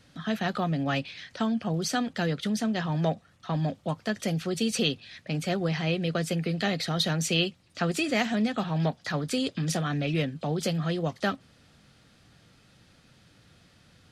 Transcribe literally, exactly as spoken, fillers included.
開發一個名為湯普森教育中心嘅項目，項目獲得政府支持，並且會喺美國證券交易所上市。投資者向呢一個項目投資五十萬美元，保證可以獲得